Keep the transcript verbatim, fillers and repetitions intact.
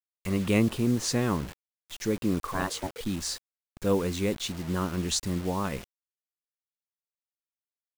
And again came the sound, striking across her peace, though as yet she did not understand why.